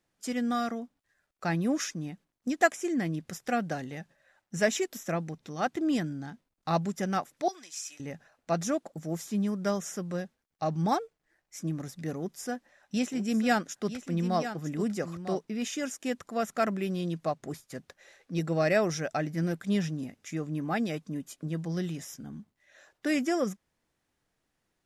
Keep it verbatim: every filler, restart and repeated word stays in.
Теренару. Конюшни не так сильно они пострадали. Защита сработала отменно. А будь она в полной силе, поджог вовсе не удался бы. Обман? С ним разберутся. Если Демьян что-то Если понимал Демьян в людях, понимал... то Вещерские такого оскорбления не попустят, не говоря уже о ледяной княжне, чье внимание отнюдь не было лестным. То и дело